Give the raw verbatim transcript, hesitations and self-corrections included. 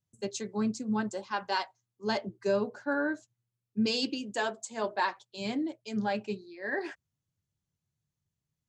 that you're going to want to have that let go curve maybe dovetail back in in like a year.